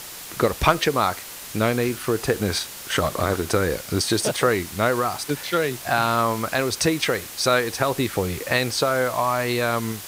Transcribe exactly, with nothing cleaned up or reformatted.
got a puncture mark. No need for a tetanus shot, I have to tell you. It's just a tree, no rust. The tree. Um, and it was tea tree, so it's healthy for you. And so I um,